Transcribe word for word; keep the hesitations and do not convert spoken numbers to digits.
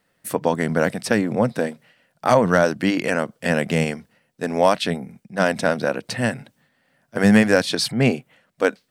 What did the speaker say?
football game. But I can tell you one thing. I would rather be in a in a game than watching nine times out of ten. I mean, maybe that's just me, but